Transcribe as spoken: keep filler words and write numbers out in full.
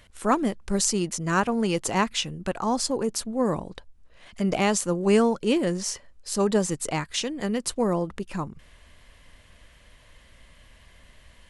From it proceeds not only its action, but also its world. And as the will is, so does its action and its world become.